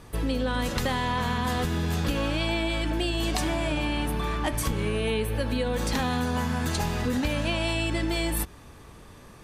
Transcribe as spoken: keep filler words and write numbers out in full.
Me like that, give me a taste, a taste of your touch. We made a mistake.